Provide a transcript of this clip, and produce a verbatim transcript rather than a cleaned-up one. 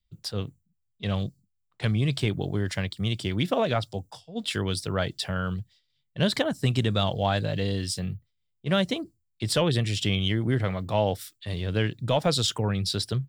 to, you know, communicate what we were trying to communicate. We felt like gospel culture was the right term. And I was kind of thinking about why that is. And, you know, I think it's always interesting. You, we were talking about golf. And, you know, there, golf has a scoring system.